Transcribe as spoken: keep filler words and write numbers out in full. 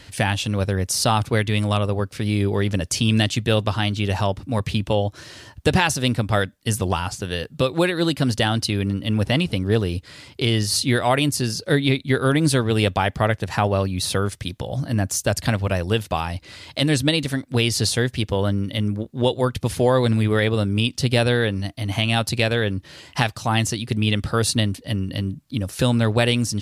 fashion, whether it's software doing a lot of the work for you or even a team that you build behind you to help more people. The passive income part is the last of it. But what it really comes down to, and, and with anything really, is your audiences or your, your earnings are really a byproduct of how well you serve people. And that's that's kind of what I live by. And there's many different ways to serve people. And, and what worked before when we were able to meet together and, and hang out together and have clients that you could meet in person and, and, and you know film their weddings and